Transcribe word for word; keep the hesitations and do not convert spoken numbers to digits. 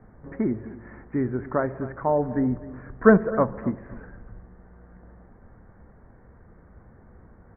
peace. Jesus Christ is called the Prince of Peace.